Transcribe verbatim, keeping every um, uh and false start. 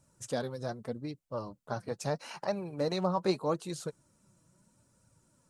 इसके बारे में जानकर भी अ, काफी अच्छा है। एंड मैंने वहां पे एक और चीज सुनी